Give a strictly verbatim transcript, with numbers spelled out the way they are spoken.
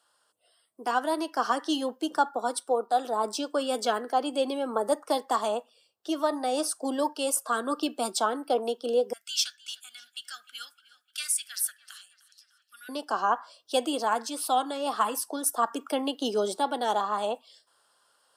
डावरा ने कहा कि यूपी का पहुंच पोर्टल राज्य को यह जानकारी देने में मदद करता है कि वह नए स्कूलों के स्थानों की पहचान करने के लिए गति शक्ति एन एम पी का उपयोग कैसे कर सकता है। उन्होंने कहा, यदि राज्य सौ नए हाई स्कूल स्थापित करने की योजना बना रहा है